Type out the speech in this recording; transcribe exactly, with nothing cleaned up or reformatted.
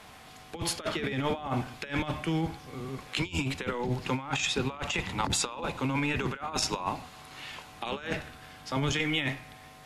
v podstatě věnován tématu knihy, kterou Tomáš Sedláček napsal, Ekonomie dobrá a zlá, ale samozřejmě